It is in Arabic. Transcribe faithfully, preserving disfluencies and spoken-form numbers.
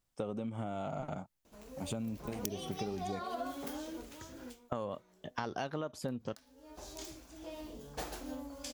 تستخدمها عشان تدرس وكده وتذاكر. اه على الاغلب سنتر.